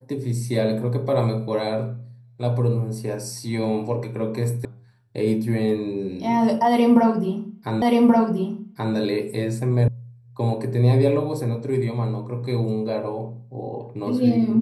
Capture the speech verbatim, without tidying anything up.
artificial, creo que para mejorar la pronunciación, porque creo que este Adrian, Ad- Adrien Brody. and- Adrien Brody. ándale, ese mero, como que tenía diálogos en otro idioma, no creo que húngaro o no sé. Eh,